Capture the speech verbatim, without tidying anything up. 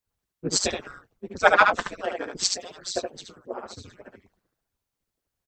the standard, because I have to feel like the standard set of glasses are going to be